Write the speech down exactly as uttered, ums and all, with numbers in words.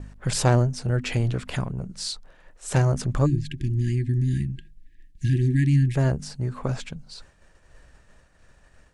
her silence and her change of countenance, silence imposed upon my eager mind, that had already in advance new questions.